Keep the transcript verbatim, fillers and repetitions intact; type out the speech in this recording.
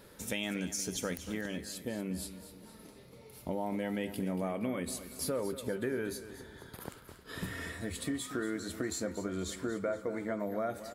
fan that sits right here and it spins along there making a loud noise. So what you gotta do is, there's two screws, it's pretty simple. There's a screw back over here on the left